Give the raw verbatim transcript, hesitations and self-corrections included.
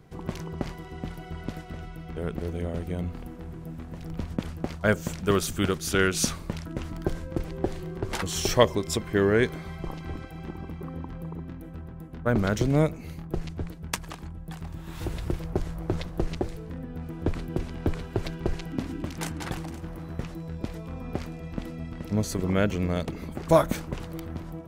There, there they are again. I have, there was food upstairs. There's chocolates up here, right? Did I imagine that? I must have imagined that. Fuck!